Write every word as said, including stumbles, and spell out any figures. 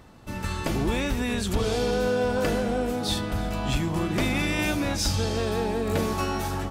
With these words you would hear me say